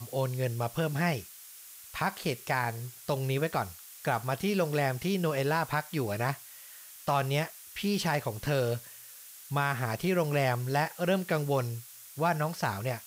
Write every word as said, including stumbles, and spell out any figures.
โอนเงินมาเพิ่มให้พักเหตุการณ์ตรงนี้ไว้ก่อนกลับมาที่โรงแรมที่โนเอลล่าพักอยู่นะตอนนี้พี่ชายของเธอมาหาที่โรงแรมและเริ่มกังวลว่าน้องสาวเนี่ย